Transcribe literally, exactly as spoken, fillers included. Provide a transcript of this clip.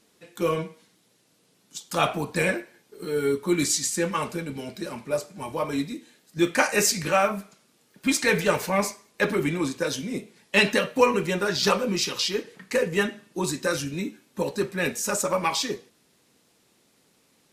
comme strapotin euh, que le système est en train de monter en place pour m'avoir. Mais je dis, le cas est si grave, puisqu'elle vit en France, elle peut venir aux États-Unis. Interpol ne viendra jamais me chercher qu'elle vienne aux États-Unis porter plainte. Ça, ça va marcher.